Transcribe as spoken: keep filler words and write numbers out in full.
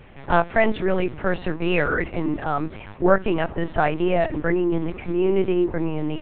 uh, friends really persevered in um, working up this idea and bringing in the community, bringing in the